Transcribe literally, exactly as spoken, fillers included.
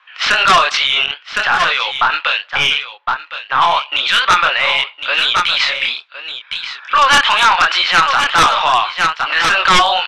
申告的基因假设有版本 A， 然后你就是版本 A， 而你弟是 B。如果在同样的环境下长大的话，你的身高